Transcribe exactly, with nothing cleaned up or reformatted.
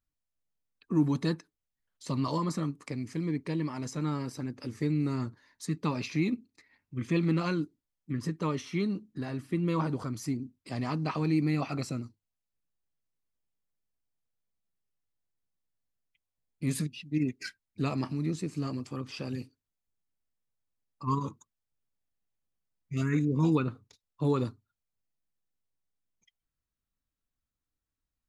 روبوتات صنعوها. مثلا كان فيلم بيتكلم على سنة سنة ألفين وستة وعشرين، والفيلم نقل من ستة وعشرين ل ألفين ومية وواحد وخمسين، يعني عدى حوالي مية وحاجة سنة. يوسف الشريف؟ لا، محمود يوسف لا، ما اتفرجتش عليه. اه، ايوه هو ده، هو ده.